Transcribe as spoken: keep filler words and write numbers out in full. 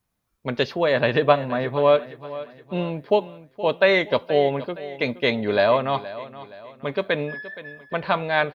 มันจะช่วยอะไรได้บ้างไหม? เพราะว่า อืม พวกโปเต้กับโฟมันก็เก่ง ๆ อยู่แล้วอะเนาะ มันก็เป็น มันทำงาน